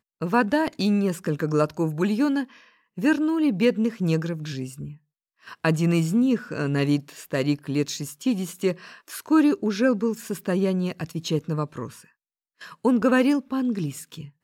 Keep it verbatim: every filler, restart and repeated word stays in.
Вода и несколько глотков бульона вернули бедных негров к жизни. Один из них, на вид старик лет шестидесяти, вскоре уже был в состоянии отвечать на вопросы. Он говорил по-английски.